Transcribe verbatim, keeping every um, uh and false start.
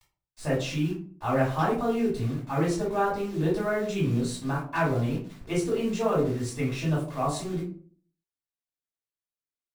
said she, our high-polluting, aristocratic literary genius Macaroni is to enjoy the distinction of crossing the